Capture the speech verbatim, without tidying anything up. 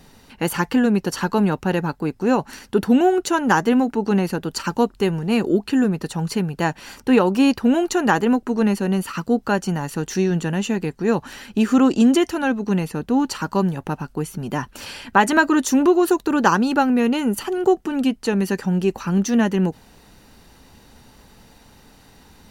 사 킬로미터 작업 여파를 받고 있고요. 또 동홍천 나들목 부근에서도 작업 때문에 오 킬로미터 정체입니다. 또 여기 동홍천 나들목 부근에서는 사고까지 나서 주의운전하셔야겠고요. 이후로 인제터널 부근에서도 작업 여파 받고 있습니다. 마지막으로 중부고속도로 남이 방면은 산곡분기점에서 경기 광주 나들목